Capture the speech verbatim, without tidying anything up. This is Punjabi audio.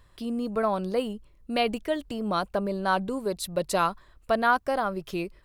ਯਕੀਨੀ ਬਣਾਉਣ ਲਈ ਮੈਡੀਕਲ ਟੀਮਾਂ ਤਮਿਲਨਾਡੂ ਵਿੱਚ ਬਚਾਅ ਪਨਾਹ ਘਰਾਂ ਵਿਖੇ